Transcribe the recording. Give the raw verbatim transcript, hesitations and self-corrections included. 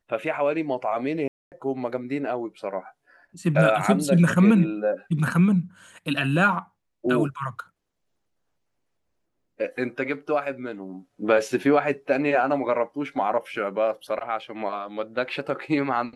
ففي حوالي مطعمين هناك هم جامدين قوي بصراحة. سيبنا آه سيب- عندك سيبنا خمن ال... سيبنا خمن القلاع او قول. البركه. انت جبت واحد منهم، بس في واحد تاني انا مجربتوش معرفش بقى بصراحة عشان ما ما ادكش تقييم عن